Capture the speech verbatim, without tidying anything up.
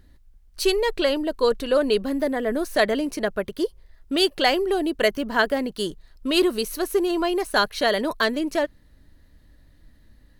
చిన్న క్లెయిమ్ల కోర్టులో నిబంధనలను సడలించినప్పటికీ, మీ క్లెయిమ్లోని ప్రతి భాగానికి మీరు విశ్వసనీయమైన సాక్ష్యాలను అందించాల్సిన అవసరం ఉంది.